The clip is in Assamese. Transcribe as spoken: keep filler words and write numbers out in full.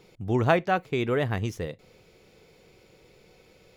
বুঢ়াই তাক সেইদৰে হাঁহিছে